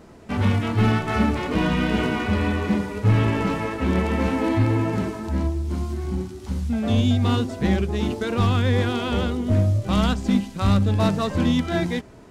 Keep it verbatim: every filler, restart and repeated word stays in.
Niemals werde ich bereuen, was ich tat und was aus Liebe geschah.